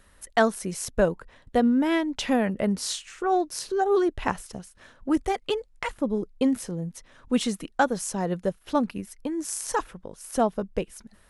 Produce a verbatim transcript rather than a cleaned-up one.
As Elsie spoke, the man turned and strolled slowly past us, with that ineffable insolence which is the other side of the flunkey's insufferable self-abasement.